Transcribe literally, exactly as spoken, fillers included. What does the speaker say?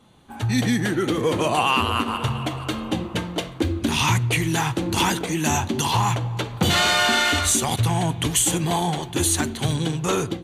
Dracula, Dracula, Dra, sortant doucement de sa tombe.